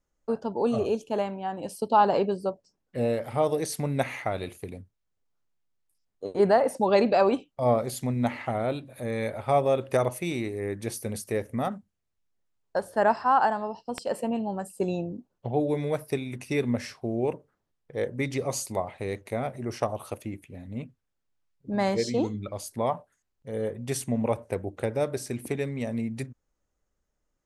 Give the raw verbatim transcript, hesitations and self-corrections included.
طب قول لي ايه اه الكلام، يعني قصته على ايه بالظبط؟ آه، هذا اسمه النحال الفيلم. ايه ده، اسمه غريب قوي. اه اسمه النحال. آه هذا اللي بتعرفيه آه، جاستن ستيثمان. الصراحة انا ما بحفظش اسامي الممثلين. هو ممثل كثير مشهور. آه بيجي أصلع هيك، له شعر خفيف يعني، ماشي. قريب من الأصلع. آه جسمه مرتب وكذا، بس الفيلم يعني جد